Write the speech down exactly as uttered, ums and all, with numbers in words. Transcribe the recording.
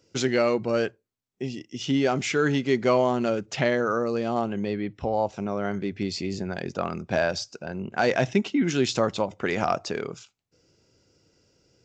years ago, but he, he, I'm sure he could go on a tear early on and maybe pull off another M V P season that he's done in the past. And I, I think he usually starts off pretty hot too.